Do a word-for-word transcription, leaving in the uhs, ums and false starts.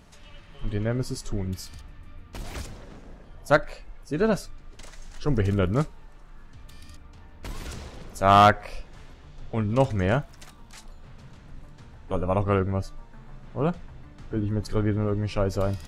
Und den Nemesis tun's. Zack. Seht ihr das? Schon behindert, ne? Zack. Und noch mehr. Lol, da war doch gerade irgendwas. Oder? Bilde ich mir jetzt gerade wieder nur irgendwie Scheiße ein.